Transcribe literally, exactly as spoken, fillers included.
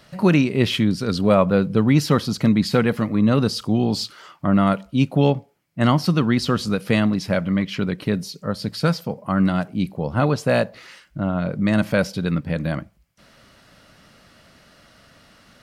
Equity issues as well. The, the resources can be so different. We know the schools are not equal, and also the resources that families have to make sure their kids are successful are not equal. How was that uh, manifested in the pandemic?